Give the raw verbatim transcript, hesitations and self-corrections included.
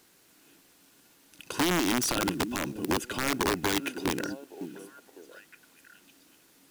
Clean the inside of the pump with carb or brake cleaner.